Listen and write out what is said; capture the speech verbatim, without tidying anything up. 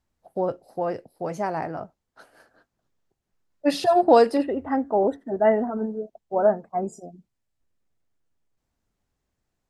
活活活下来了。就生活就是一滩狗屎，但是他们就活得很开心。